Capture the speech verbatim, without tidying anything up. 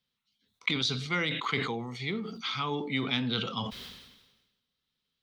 give us a very quick overview how you ended up